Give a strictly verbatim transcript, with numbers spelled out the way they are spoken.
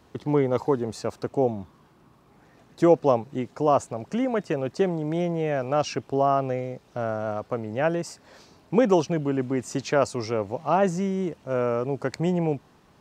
Мы находимся в таком теплом и классном климате, но тем не менее наши планы э, поменялись. Мы должны были быть сейчас уже в Азии, э, ну как минимум